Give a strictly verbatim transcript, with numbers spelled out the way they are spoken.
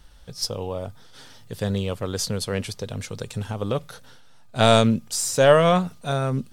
So uh, if any of our listeners are interested, I'm sure they can have a look. Um, Sarah, um,